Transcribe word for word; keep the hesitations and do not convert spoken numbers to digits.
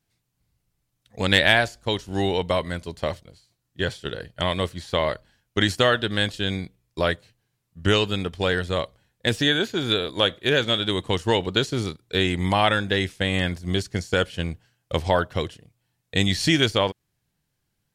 when they asked Coach Rhule about mental toughness yesterday, I don't know if you saw it, but he started to mention, like, building the players up. And see, this is a, like, it has nothing to do with Coach Rhule, but this is a modern day fan's misconception of hard coaching. And you see this all.